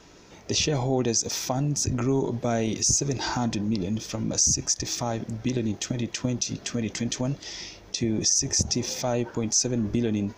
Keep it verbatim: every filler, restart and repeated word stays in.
The shareholders' funds grew by seven hundred million dollars from sixty-five billion dollars in twenty twenty to twenty twenty-one to sixty-five point seven billion dollars